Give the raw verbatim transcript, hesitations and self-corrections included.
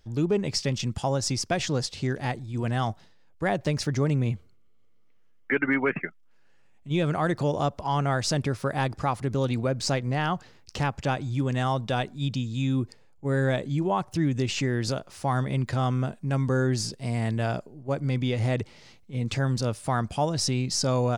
Lubin Extension Policy Specialist here at U N L. Brad, thanks for joining me. Good to be with you. And you have an article up on our Center for Ag Profitability website now, cap dot U N L dot E D U, where uh, you walk through this year's uh, farm income numbers and uh, what may be ahead in terms of farm policy. So uh,